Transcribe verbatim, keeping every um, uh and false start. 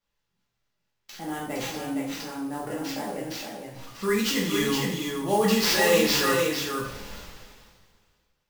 And I'm based in um, Melbourne, Australia, Australia. For each of you, what would you say is your